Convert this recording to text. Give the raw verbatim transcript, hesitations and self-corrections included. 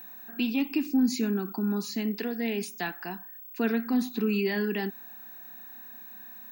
La capilla que funcionó como centro de estaca fue reconstruida durante la Guerra Civil.